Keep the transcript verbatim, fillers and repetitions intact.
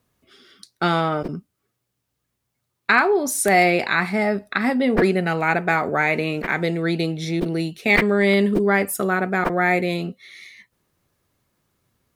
Um, I will say I have I have been reading a lot about writing. I've been reading Julie Cameron, who writes a lot about writing.